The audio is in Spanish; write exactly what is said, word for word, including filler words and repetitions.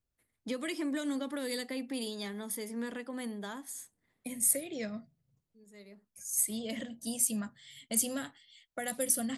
Yo, por ejemplo, nunca probé la caipiriña. No sé si me recomendás. ¿En serio? En serio. Sí, es riquísima. Encima, para personas